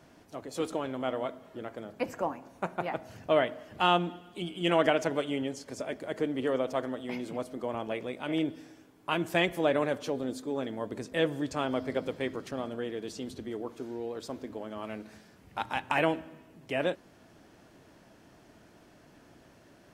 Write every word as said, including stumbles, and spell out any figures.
Okay, so it's going no matter what? You're not going to... It's going, yeah. All right. Um, you know, I got to talk about unions, because I, I couldn't be here without talking about unions and what's been going on lately. I mean, I'm thankful I don't have children in school anymore, because every time I pick up the paper, turn on the radio, there seems to be a work to rule or something going on, and I, I don't get it.